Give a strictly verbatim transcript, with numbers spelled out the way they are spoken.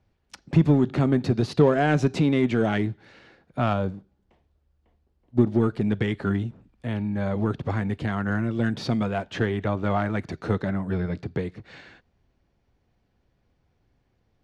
people would come into the store. As a teenager, I uh, would work in the bakery and uh, worked behind the counter, and I learned some of that trade, although I like to cook, I don't really like to bake.